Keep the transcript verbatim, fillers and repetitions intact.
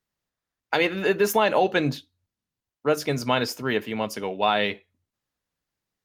I mean, th- this line opened Redskins minus three a few months ago. Why?